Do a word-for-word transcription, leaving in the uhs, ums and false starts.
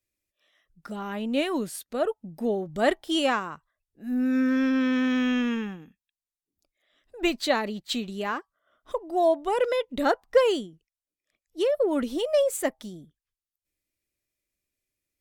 गाय ने उस पर गोबर किया। बेचारी चिड़िया गोबर में ढप गई। ये उड़ ही नहीं सकी।